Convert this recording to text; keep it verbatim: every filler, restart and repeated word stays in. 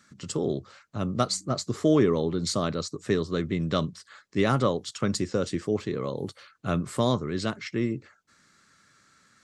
at all. Um, that's that's the four-year-old inside us that feels they've been dumped. The adult twenty, thirty, forty-year-old um, father is actually